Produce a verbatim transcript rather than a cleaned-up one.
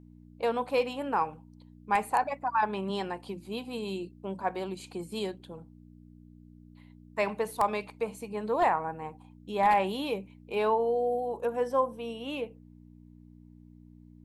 Eu não queria ir, não. Mas sabe aquela menina que vive com cabelo esquisito? Tem um pessoal meio que perseguindo ela, né? E aí eu, eu resolvi ir.